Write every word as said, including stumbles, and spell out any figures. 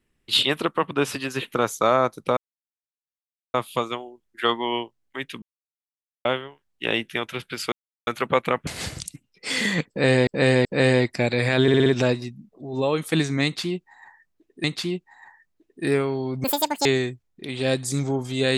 A gente entra pra poder se desestressar, tentar fazer um jogo muito bom, e aí tem outras pessoas que entram pra atrapalhar. É, é, é, cara, é realidade. O LoL, infelizmente, gente, eu, eu já desenvolvi aí